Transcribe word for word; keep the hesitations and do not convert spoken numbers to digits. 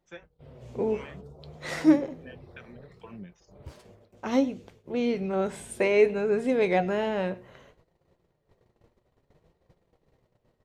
Sí. Uh. En internet por un mes. Ay, uy, no sé, no sé si me gana.